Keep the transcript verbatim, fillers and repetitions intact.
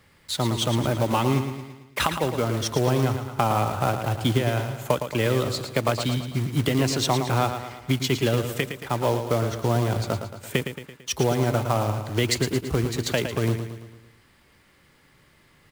som, som er, hvor mange kampafgørende scoringer har, har, har de her folk lavet. Altså skal jeg bare sige, i, i den her sæson, der har Víček lavet fem kampafgørende scoringer, altså fem scoringer, der har vekslet et point til tre point.